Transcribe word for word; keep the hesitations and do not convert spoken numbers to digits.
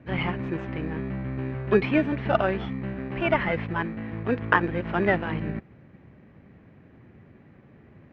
Herzensdinge. Und hier sind für euch Peter Halfmann und André von der Weiden.